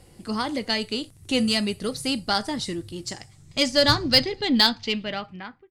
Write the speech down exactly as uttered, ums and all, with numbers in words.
गुहार लगाई गई कि नियमित रूप से बाजार शुरू की जाए। इस दौरान वेदर पर नाग चेंबर ऑफ नागपुर